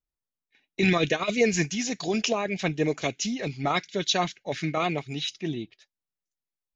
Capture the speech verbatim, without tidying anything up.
In Moldawien sind diese Grundlagen von Demokratie und Marktwirtschaft offenbar noch nicht gelegt.